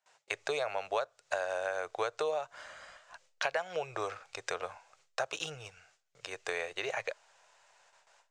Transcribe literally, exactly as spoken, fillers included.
Itu yang membuat uh, gue tuh kadang mundur gitu loh, tapi ingin gitu ya. Jadi agak